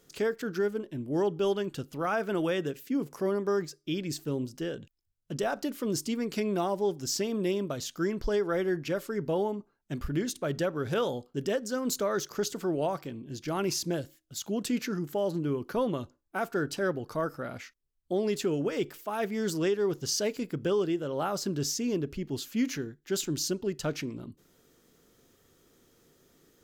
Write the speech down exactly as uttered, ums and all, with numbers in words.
character-driven, and world-building to thrive in a way that few of Cronenberg's eighties films did. Adapted from the Stephen King novel of the same name by screenplay writer Jeffrey Boehm and produced by Deborah Hill, The Dead Zone stars Christopher Walken as Johnny Smith, a schoolteacher who falls into a coma after a terrible car crash, only to awake five years later with the psychic ability that allows him to see into people's future just from simply touching them.